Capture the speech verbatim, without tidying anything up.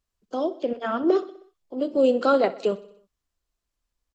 tốt trong nhóm á. Không biết Nguyên có gặp chưa?